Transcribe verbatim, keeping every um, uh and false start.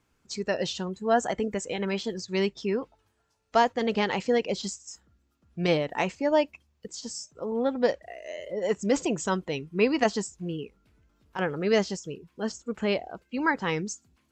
that is shown to us. I think this animation is really cute, but then again, I feel like it's just mid. I feel like it's just a little bit, it's missing something. Maybe that's just me. I don't know, maybe that's just me. Let's replay it a few more times